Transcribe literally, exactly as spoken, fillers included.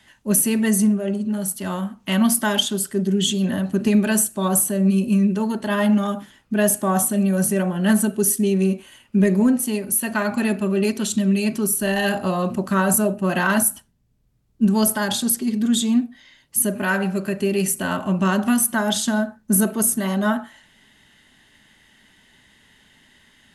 Osebe z invalidnostjo, enostarševske družine, potem brezposelni in dolgotrajno brezposelni oziroma nezaposljivi, begunci. Vsekakor je pa v letošnjem letu se pokazal porast dvostarševskih družin, se pravi, v katerih sta oba dva starša zaposlena.